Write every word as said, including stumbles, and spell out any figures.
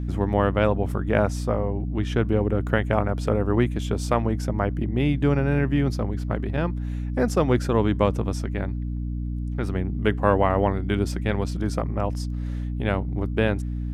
because we're more available for guests. So we should be able to crank out an episode every week. It's just some weeks it might be me doing an interview, and some weeks it might be him, and some weeks it'll be both of us again. Because, I mean, a big part of why I wanted to do this again was to do something else, you know, with Ben.